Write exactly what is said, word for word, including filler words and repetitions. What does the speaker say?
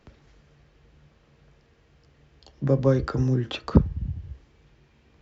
бабайка мультик